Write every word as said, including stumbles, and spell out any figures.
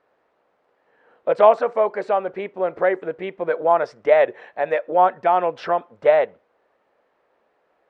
Let's also focus on the people and pray for the people that want us dead and that want Donald Trump dead.